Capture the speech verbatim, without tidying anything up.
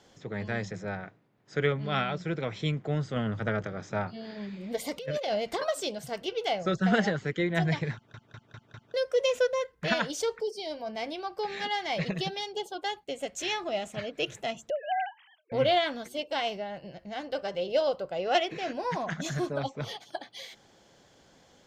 とかに対してさ、それをまあ、それとか貧困層の方々がさ、うん、叫びだよね。魂の叫びだよ。そう、魂の叫びなんだけど。ぬくで育って、衣食住も何も困らない、イケメンで育ってさ、ちやほやされてきた人が、俺らの世界がなんとかでようとか言われても、そうそう